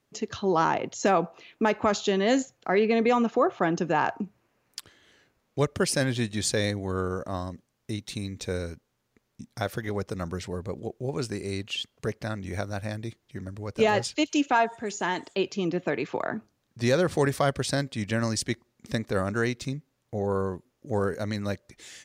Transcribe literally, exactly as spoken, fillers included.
to collide. So my question is, are you going to be on the forefront of that? What percentage did you say were um, eighteen to, I forget what the numbers were, but what, what was the age breakdown? Do you have that handy? Do you remember what that yeah, was? Yeah, it's fifty-five percent eighteen to thirty-four. The other forty-five percent, do you generally speak think they're under eighteen? Or, or I mean, like,